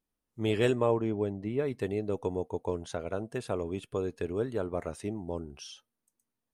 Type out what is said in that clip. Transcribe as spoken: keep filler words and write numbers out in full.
Miguel Mauri Buendía y teniendo como co-consagrantes al obispo de Teruel y Albarracín Mons.